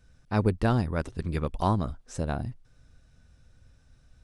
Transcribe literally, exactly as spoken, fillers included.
"I would die rather than give up Alma," said I.